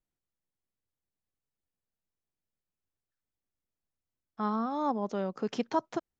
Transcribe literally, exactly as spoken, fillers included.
아, 맞아요. 그 기타